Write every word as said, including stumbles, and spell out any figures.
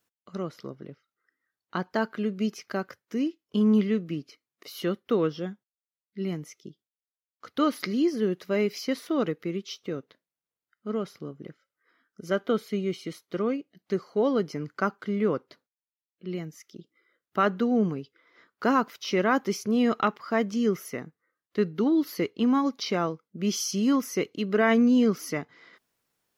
Рославлев. А так любить, как ты, и не любить — все то же. Ленский. Кто с Лизою твои все ссоры перечтет? Рославлев. Зато с ее сестрой ты холоден, как лед. Ленский. Подумай, как вчера ты с нею обходился. Ты дулся и молчал, бесился и бранился.